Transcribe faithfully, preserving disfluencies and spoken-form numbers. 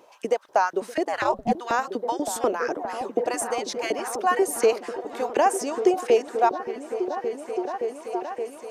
e deputado federal Eduardo Bolsonaro. O presidente quer esclarecer o que o Brasil tem feito para